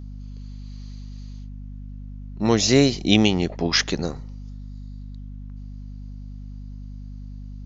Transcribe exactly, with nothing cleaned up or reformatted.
музей имени пушкина